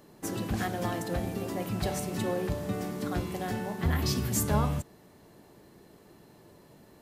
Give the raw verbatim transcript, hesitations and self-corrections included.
sort of analysed or anything. They can just enjoy time with an animal, and actually for staff,